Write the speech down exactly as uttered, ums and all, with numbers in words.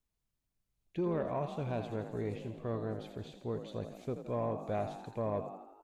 Dorr also has recreation programs for sports like football, basketball,